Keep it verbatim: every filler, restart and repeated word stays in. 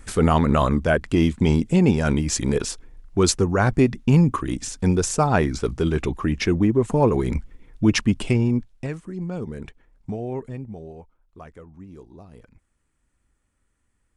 phenomenon that gave me any uneasiness was the rapid increase in the size of the little creature we were following, which became every moment more and more like a real lion.